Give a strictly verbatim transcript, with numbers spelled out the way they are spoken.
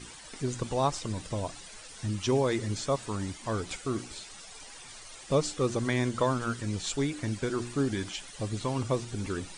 is the blossom of thought, and joy and suffering are its fruits. Thus does a man garner in the sweet and bitter fruitage of his own husbandry.